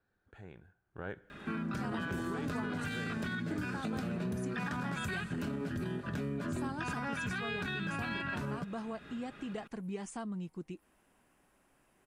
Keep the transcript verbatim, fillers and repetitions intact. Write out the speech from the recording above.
pain, right? Terutama di musim panas yang kering. Salah satu siswa yang pingsan berkata bahwa ia tidak terbiasa mengikuti